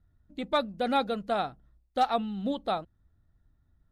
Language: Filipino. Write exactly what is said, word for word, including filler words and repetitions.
ti pagdanaganta ta ammutang